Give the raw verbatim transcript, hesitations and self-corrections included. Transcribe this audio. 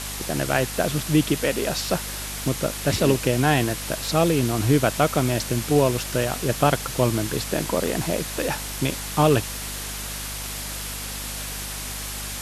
mitä ne väittää semmoista Wikipediassa. Mutta tässä lukee näin, että Salin on hyvä takamiesten puolustaja ja tarkka kolmen pisteen korien heittäjä. Niin alle